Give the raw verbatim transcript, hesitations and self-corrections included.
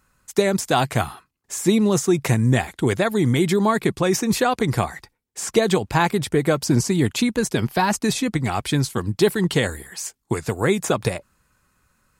Stamps dot com. Seamlessly connect with every major marketplace and shopping cart. Schedule package pickups and see your cheapest and fastest shipping options from different carriers with rates up to